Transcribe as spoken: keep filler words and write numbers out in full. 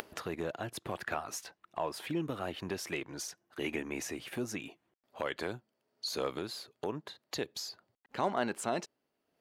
Beiträge als Podcast aus vielen Bereichen des Lebens regelmäßig für Sie. Heute Service und Tipps. Kaum eine Zeit,